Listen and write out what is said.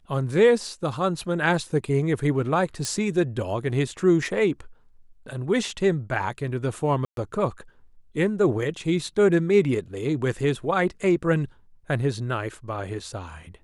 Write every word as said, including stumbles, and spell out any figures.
On this the huntsman asked the king if he would like to see the dog in his true shape, and wished him back into the form of a cook, in the which he stood immediately with his white apron and his knife by his side.